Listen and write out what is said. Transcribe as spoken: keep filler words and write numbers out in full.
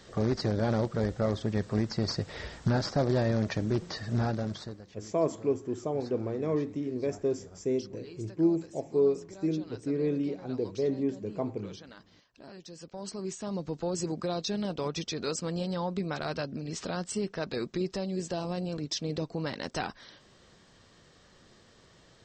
Policija, organa uprave, pravosuđa i policije se nastavlja i on će biti, nadam se da će... A source close to some of the minority investors said the improved offer still materially undervalues the company. Radit će se poslovi samo po pozivu građana, doći će do smanjenja obima rada administracije kada je u pitanju izdavanje ličnih dokumenata.